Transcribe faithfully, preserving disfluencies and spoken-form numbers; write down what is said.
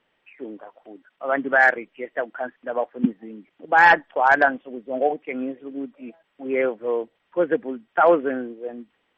buhlungu kakhulu. Abantu bayaregister ukhansela abafuna izindlu. Bayagcwala nsuku zonke okutshengisa ukuthi we have uh, possible thousands and